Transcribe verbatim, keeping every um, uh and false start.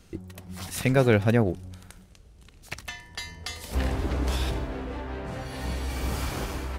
생각을 하냐고.